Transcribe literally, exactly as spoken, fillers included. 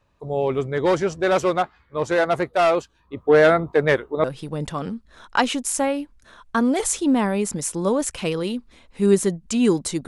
como los negocios de la zona no se vean afectados y puedan tener una... He went on, I should say, unless he marries Miss Lois Cayley, who is a deal too